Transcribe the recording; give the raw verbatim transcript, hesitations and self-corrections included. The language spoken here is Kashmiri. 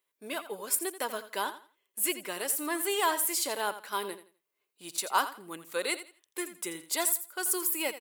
مےٚ اوس نہٕ توقع ز گرس منٛزٕے آسہ شراب خانہ۔ یہ چھ اکھ منفرد تہٕ دلچسپ خصوصیت۔